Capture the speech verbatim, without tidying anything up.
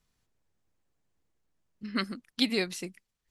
Gidiyor bir şekilde.